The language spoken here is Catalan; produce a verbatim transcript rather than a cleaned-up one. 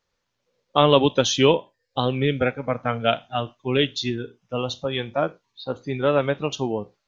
En la votació, el membre que pertanga al col·legi de l'expedientat s'abstindrà d'emetre el seu vot.